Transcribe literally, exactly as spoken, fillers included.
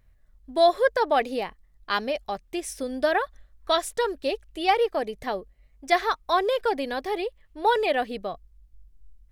ବହୁତ ବଢ଼ିଆ! ଆମେ ଅତି ସୁନ୍ଦର କଷ୍ଟମ୍ କେକ୍ ତିଆରି କରିଥାଉ, ଯାହା ଅନେକ ଦିନ ଧରି ମନେ ରହିବ।